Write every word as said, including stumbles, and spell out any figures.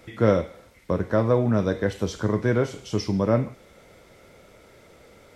que per cada una d'aquestes carreteres se sumaran